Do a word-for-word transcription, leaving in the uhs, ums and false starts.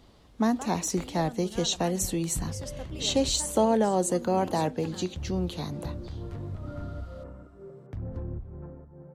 من تحصیل کرده کشور سوئیسم. شش سال آزگار در بلژیک جون کندم.